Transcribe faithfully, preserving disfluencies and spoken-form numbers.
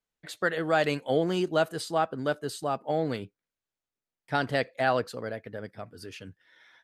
expert at writing only leftist slop and leftist slop only, contact Alex over at Academic Composition.